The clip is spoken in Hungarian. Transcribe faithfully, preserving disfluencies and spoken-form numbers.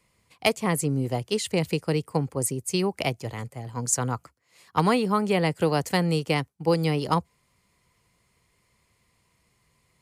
Egyházi művek és férfikari kompozíciók egyaránt elhangzanak. A mai hangjelek rovat vendége Bonnyai Ap-